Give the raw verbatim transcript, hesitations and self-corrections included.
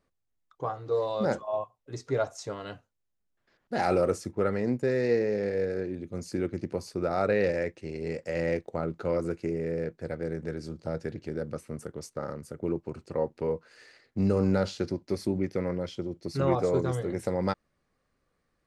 quando Beh, ho l'ispirazione. beh, allora sicuramente il consiglio che ti posso dare è che è qualcosa che per avere dei risultati richiede abbastanza costanza. Quello purtroppo non nasce tutto subito, non nasce tutto No, subito, visto che assolutamente. siamo